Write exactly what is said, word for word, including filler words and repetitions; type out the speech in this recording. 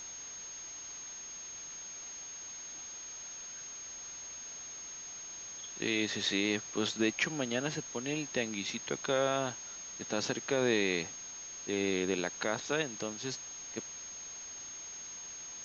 Sí, sí, sí. Pues de hecho mañana se pone el tianguisito acá, que está cerca de, de, de la casa, entonces